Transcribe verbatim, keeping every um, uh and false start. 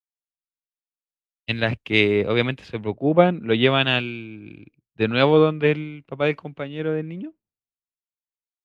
en las que obviamente se preocupan, lo llevan al de nuevo donde el papá del compañero del niño